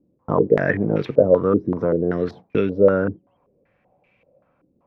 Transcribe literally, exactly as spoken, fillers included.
Oh god, who knows what the hell those things are now. Those, those uh,